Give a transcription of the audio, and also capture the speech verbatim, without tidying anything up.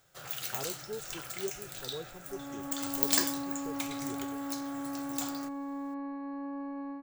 আরোগ্য প্রক্রিয়াটির সময় সম্পর্কে